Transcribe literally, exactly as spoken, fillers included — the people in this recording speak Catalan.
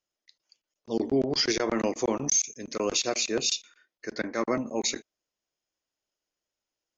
Algú bussejava en el fons, entre les xarxes que tancaven el sector.